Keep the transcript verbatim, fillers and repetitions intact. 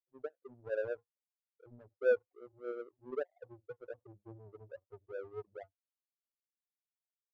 ببث المباريات الماتشات بيرحب الفترة في الجيم ويرجع ويرجع